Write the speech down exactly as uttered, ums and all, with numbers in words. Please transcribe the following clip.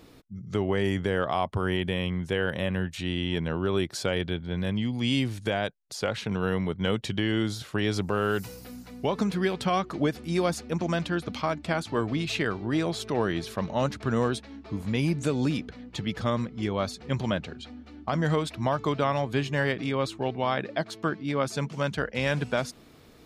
the way they're operating, their energy, and they're really excited. And then you leave that session room with no to-dos, free as a bird. Welcome to Real Talk with E O S Implementers, the podcast where we share real stories from entrepreneurs who've made the leap to become E O S implementers. I'm your host, Mark O'Donnell, visionary at E O S Worldwide, expert E O S implementer, and best